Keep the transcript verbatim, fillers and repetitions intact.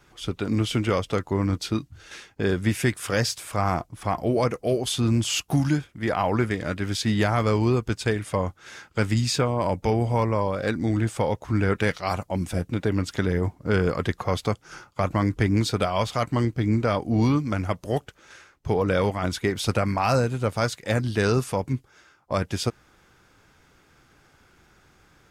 Så den, nu synes jeg også, der er gået noget tid. Øh, vi fik frist fra, fra over et år siden, skulle vi aflevere. Det vil sige, jeg har været ude og betale for revisor og bogholder og alt muligt for at kunne lave det ret omfattende, det man skal lave. Øh, og det koster ret mange penge, så der er også ret mange penge, der er ude, man har brugt på at lave regnskab. Så der er meget af det, der faktisk er lavet for dem, og at det så